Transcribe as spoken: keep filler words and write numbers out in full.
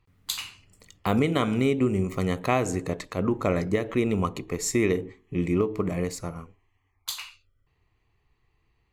Amina Mnidu ni mfanyakazi katika duka la Jacqueline Mwakipesile lililopo Dar es Salaam.